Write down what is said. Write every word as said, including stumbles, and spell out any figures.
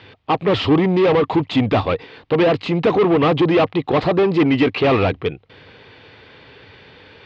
আপনার শরীর নিয়ে আমার খুব চিন্তা হয়, তবে আর চিন্তা করব না যদি আপনি কথা দেন যে নিজের খেয়াল রাখবেন।